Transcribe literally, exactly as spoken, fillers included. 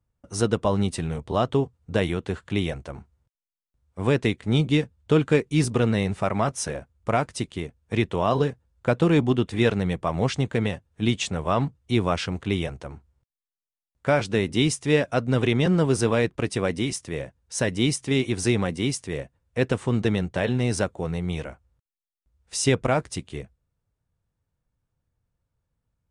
за дополнительную плату дает их клиентам. В этой книге только избранная информация, практики, ритуалы, которые будут верными помощниками лично вам и вашим клиентам. Каждое действие одновременно вызывает противодействие, содействие и взаимодействие – это фундаментальные законы мира. Все практики,